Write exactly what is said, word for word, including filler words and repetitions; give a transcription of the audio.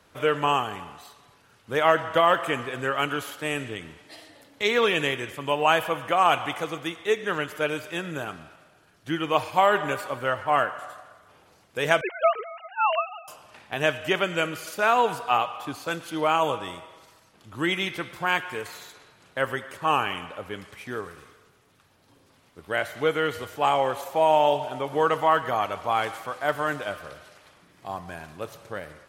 their minds. They are darkened in their understanding, alienated from the life of God because of the ignorance that is in them, due to the hardness of their hearts. They have and have given themselves up to sensuality, greedy to practice every kind of impurity. The grass withers, the flowers fall, and the word of our God abides forever and ever. Amen. Let's pray.